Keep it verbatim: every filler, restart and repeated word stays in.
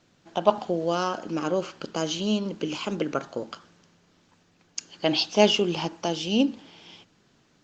طبق هو المعروف بالطاجين باللحم بالبرقوق. كنحتاجو لهاد الطاجين